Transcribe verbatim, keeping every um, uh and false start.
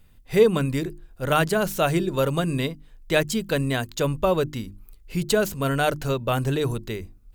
हे मंदिर राजा साहिल वर्मनने त्याची कन्या चंपावती हिच्या स्मरणार्थ बांधले होते.